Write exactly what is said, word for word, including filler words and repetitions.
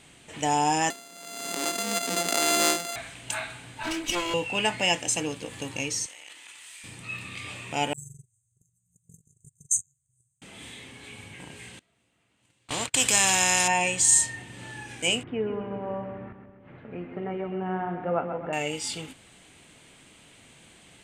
that medyo kulang pa yata sa luto to guys. Para okay guys. Thank you. Ito na yung nagawa ko guys.